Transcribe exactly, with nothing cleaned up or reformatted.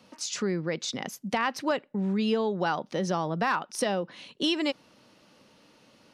That's true richness. That's what real wealth is all about. So even if